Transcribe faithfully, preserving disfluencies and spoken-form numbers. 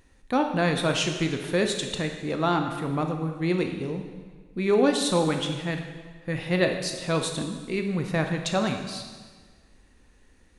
God knows I should be the first to take the alarm if your mother were really ill. We always saw when she had her headaches at Helston, even without her telling us.